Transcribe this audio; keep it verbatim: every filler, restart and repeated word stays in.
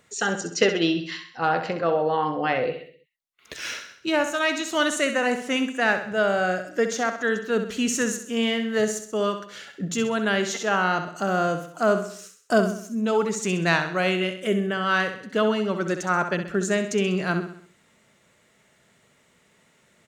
sensitivity uh, can go a long way. Yes, and I just want to say that I think that the the chapters, the pieces in this book do a nice job of of of noticing that, right, and not going over the top and presenting um,